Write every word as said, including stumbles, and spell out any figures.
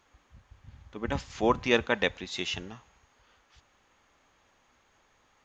तो बेटा fourth year का डेप्रिसिएशन ना